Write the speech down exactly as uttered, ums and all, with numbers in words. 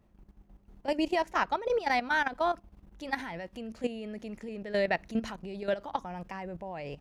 วิธีรักษาก็ไม่ได้มีอะไรมากนะก็กินอาหารแบบกินคลีนกินคลีนไปเลยแบบกินผักเยอะๆแล้วก็ออกกำลังกายบ่อยๆ